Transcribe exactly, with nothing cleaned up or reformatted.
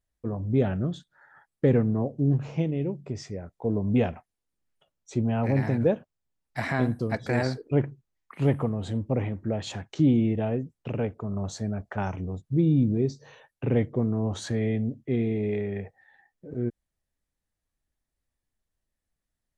colombianos, pero no un género que sea colombiano. ¿Sí me hago Claro. entender? Ajá, acá. Entonces, re- reconocen, por ejemplo, a Shakira, reconocen a Carlos Vives, reconocen, eh,